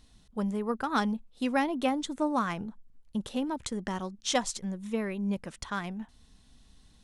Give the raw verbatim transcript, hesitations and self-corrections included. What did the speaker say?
When they were gone, he ran again to the lime, and came up to the battle just in the very nick of time.